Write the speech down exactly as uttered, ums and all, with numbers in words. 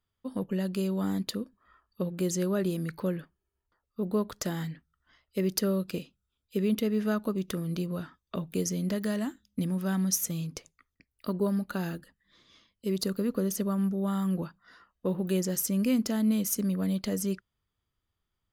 okulaga ewantu okugeza ewali emikolo. Ogwokutaano, ebitooke, ebintu ebivaako bitundibwa okugeza endagala ne muvaamu ssente. Ogw'omukaaga, ebitooke bikozesebwa mu buwangwa okugeza singa entaana esimibwa n'etaziika